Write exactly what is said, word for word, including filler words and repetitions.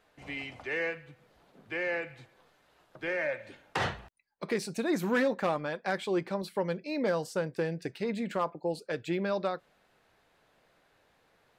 Be dead, dead, dead. Okay, so today's real comment actually comes from an email sent in to k g tropicals at gmail dot com.